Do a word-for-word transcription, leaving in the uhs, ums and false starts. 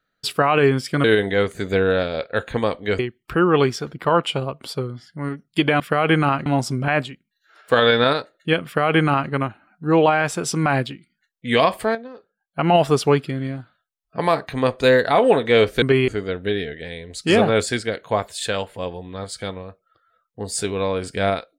This Friday, it's going to and go through their, uh, or come up and go. A pre-release at the card shop. So we'll get down Friday night on some Magic. Friday night? Yep, Friday night. Going to real ass at some Magic. You off Friday night? I'm off this weekend, yeah. I might come up there. I want to go through, Be, through their video games. Because yeah. I noticed he's got quite the shelf of them. And I just kind of want to see what all he's got.